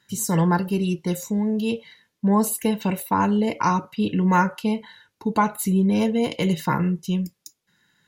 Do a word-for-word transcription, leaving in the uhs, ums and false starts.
Ci sono margherite, funghi, mosche, farfalle, api, lumache, pupazzi di neve, elefanti.